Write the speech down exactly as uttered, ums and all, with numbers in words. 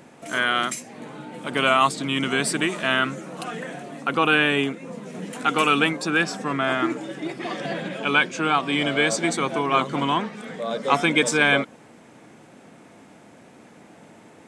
Uh, I go to Austin University. Um, I got a I got a link to this from um, a lecturer at the university, so I thought I'd come along. I think it's um,